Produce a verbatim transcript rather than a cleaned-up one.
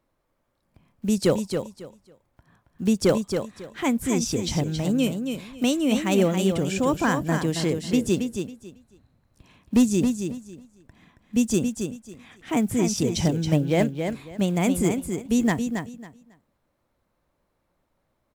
美女美女汉字写成美女，美女还有另一种说法，那就是美人美人美人汉字写成美人，美男子美男